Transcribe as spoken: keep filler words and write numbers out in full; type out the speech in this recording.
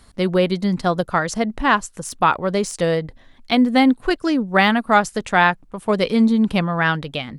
They waited until the cars had passed the spot where they stood, and then quickly ran across the track before the engine came around again.